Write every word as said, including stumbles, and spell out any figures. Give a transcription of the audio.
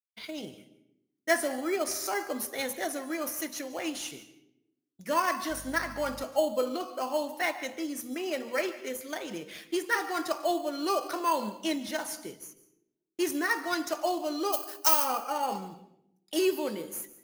hand. There's a real circumstance. There's a real situation. God just not going to overlook the whole fact that these men raped this lady. He's not going to overlook, come on, injustice. He's not going to overlook uh, um, evilness.